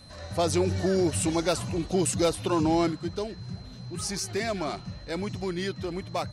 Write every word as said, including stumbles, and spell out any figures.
fazer um curso, uma, um curso gastronômico. Então, o sistema é muito bonito, é muito bacana.